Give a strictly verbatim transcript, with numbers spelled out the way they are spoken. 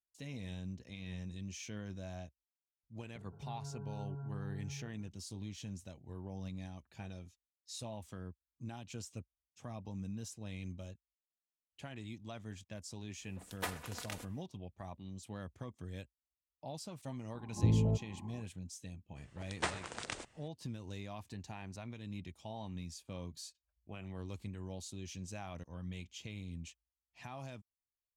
stand and ensure that whenever possible, we're ensuring that the solutions that we're rolling out kind of solve for not just the problem in this lane, but trying to leverage that solution for to solve for multiple problems where appropriate. Also from an organizational change management standpoint, right? Like ultimately, oftentimes I'm going to need to call on these folks when we're looking to roll solutions out or make change. How have